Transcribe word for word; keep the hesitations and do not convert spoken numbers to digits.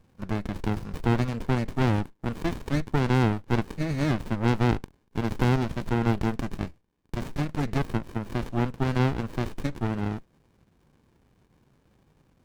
The backup system starting in twenty twelve, and Fix three point oh had a few years to rev up and establish its own identity. It's deeply different from Fix one point oh and Fix two point oh.